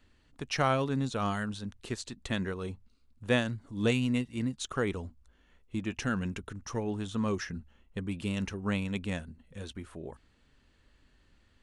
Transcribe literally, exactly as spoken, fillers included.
the child in his arms and kissed it tenderly. Then, laying it in its cradle, he determined to control his emotion and began to reign again as before.